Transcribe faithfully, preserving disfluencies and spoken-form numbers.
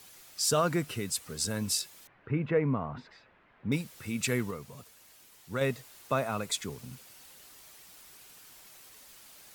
Saga Kids presents P J Masks, Meet P J Robot. Read by Alex Jordan.